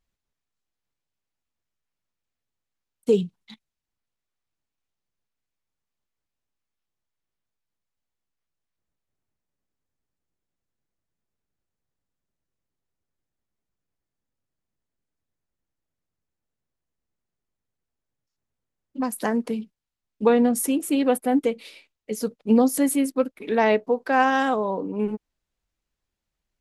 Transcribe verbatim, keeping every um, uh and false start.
Sí, bastante. Bueno, sí, sí, bastante. Eso, no sé si es porque la época o